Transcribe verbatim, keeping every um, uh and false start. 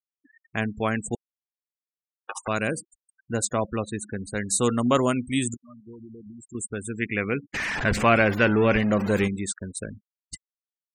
and zero point four as far as the stop loss is concerned. So number one, please do not go below these two specific levels as far as the lower end of the range is concerned.